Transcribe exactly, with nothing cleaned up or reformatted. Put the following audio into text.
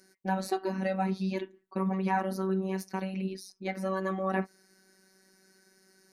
На високих гривах гір кругом яру зеленіє старий ліс, як зелене море.